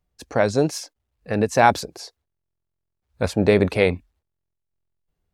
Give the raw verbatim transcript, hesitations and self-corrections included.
its presence, and its absence. That's from David Cain.